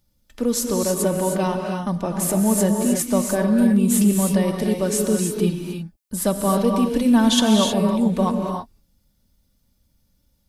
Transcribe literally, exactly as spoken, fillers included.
prostora za Boga, ampak samo za tisto, kar mi mislimo, da je treba storiti. Zapovedi prinašajo obljubo.